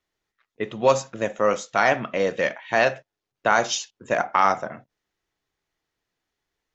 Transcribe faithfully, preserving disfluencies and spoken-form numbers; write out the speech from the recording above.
It was the first time either had touched the other.